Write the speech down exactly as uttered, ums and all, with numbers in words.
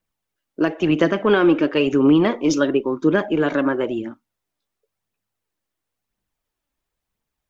L'activitat econòmica que hi domina és l'agricultura i la ramaderia.